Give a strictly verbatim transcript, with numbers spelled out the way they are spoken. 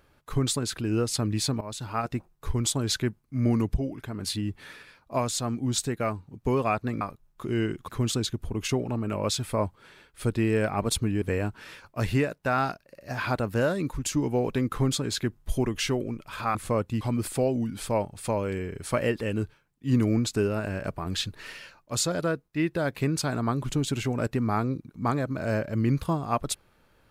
kunstnerisk leder, som ligesom også har det kunstneriske monopol, kan man sige, og som udstikker både retning af øh, kunstneriske produktioner, men også for, for det arbejdsmiljø være. Og her der har der været en kultur, hvor den kunstneriske produktion har for de kommet forud for, for, øh, for alt andet i nogle steder af, af branchen. Og så er der det, der kendetegner mange kulturinstitutioner, at det mange, mange af dem er, er mindre arbejds